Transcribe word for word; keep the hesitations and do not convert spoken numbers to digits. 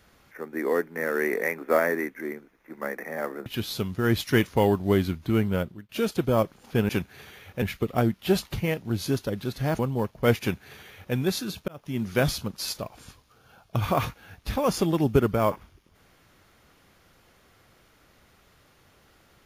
from the ordinary anxiety dreams that you might have. Just some very straightforward ways of doing that. We're just about finishing, but I just can't resist. I just have one more question, and this is about the investment stuff. Uh, tell us a little bit about